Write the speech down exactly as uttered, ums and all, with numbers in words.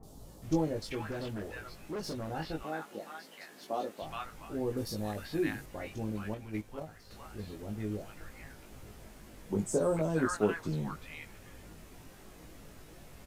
Join us for Denim Wars. Listen on Apple Podcasts, Spotify, or listen ad-free by joining Wondery Plus in the Wondery app. When Sarah and I was fourteen,